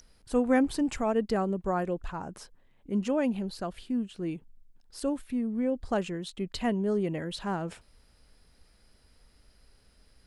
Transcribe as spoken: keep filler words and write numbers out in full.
So Remsen trotted down the bridle paths, enjoying himself hugely. So few real pleasures do ten millionaires have.